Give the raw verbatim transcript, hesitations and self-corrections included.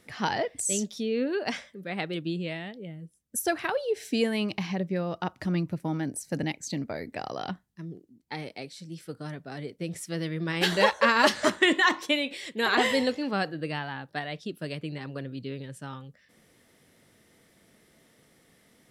cut. Thank you. I'm very happy to be here. Yes. So how are you feeling ahead of your upcoming performance for the Next in Vogue Gala? Um, I actually forgot about it. Thanks for the reminder. uh, I'm not kidding. No, I've been looking forward to the gala, but I keep forgetting that I'm going to be doing a song.